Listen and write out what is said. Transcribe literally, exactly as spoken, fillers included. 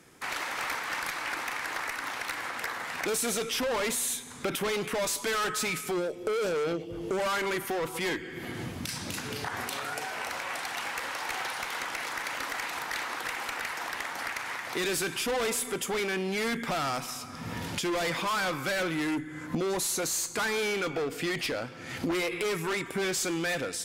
This is a choice between prosperity for all or only for a few. It is a choice between a new path to a higher value, more sustainable future where every person matters.